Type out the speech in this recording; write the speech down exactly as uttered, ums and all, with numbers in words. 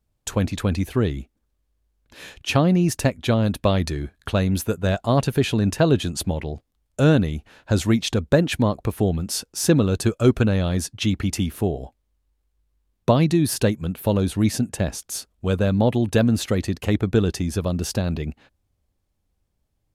twenty twenty-three. Chinese tech giant Baidu claims that their artificial intelligence model, Ernie, has reached a benchmark performance similar to OpenAI's G P T four. Baidu's statement follows recent tests where their model demonstrated capabilities of understanding